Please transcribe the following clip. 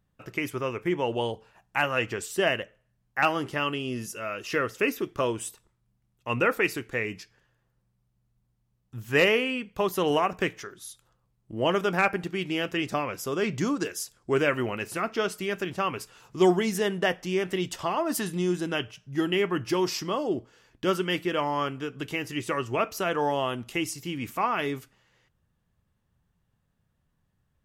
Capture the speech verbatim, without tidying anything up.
the case with other people. Well, as I just said, Allen County's uh, Sheriff's Facebook post on their Facebook page, they posted a lot of pictures. One of them happened to be DeAnthony Thomas. So they do this with everyone. It's not just DeAnthony Thomas. The reason that DeAnthony Thomas is news and that your neighbor Joe Schmo doesn't make it on the Kansas City Star's website or on K C T V five